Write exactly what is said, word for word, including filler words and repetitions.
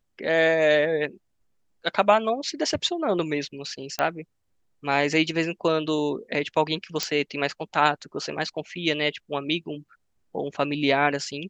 é, acabar não se decepcionando mesmo, assim, sabe? Mas aí de vez em quando é tipo alguém que você tem mais contato, que você mais confia, né? Tipo um amigo um- ou um familiar, assim.